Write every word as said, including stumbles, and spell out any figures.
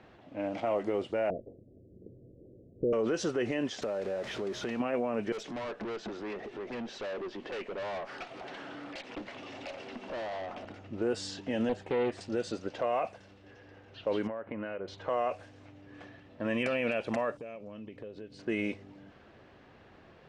and how it goes back. So this is the hinge side actually, so you might want to just mark this as the, the hinge side as you take it off. Uh, this, in this case, this is the top, so I'll be marking that as top. And then you don't even have to mark that one because it's the